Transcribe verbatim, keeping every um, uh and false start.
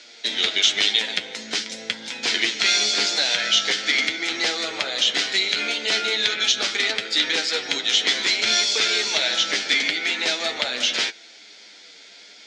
Любишь меня, ведь ты не знаешь, как ты меня ломаешь. Ведь ты меня не любишь, но хрен тебя забудешь. Ведь ты не понимаешь, как ты меня ломаешь.